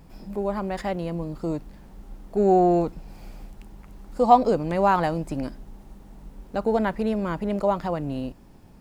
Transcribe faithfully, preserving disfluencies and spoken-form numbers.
กูก็ทำได้แค่นี้มึงคือกูคือห้องอื่นมันไม่ว่างแล้วจริงๆอะแล้วกูก็นัดพี่นิ่มมาพี่นิ่มก็ว่างแค่วันนี้